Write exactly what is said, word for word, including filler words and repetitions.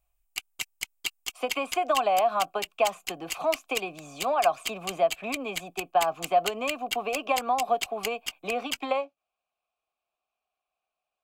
C'était C'est dans l'air, un podcast de France Télévisions. Alors s'il vous a plu, n'hésitez pas à vous abonner. Vous pouvez également retrouver les replays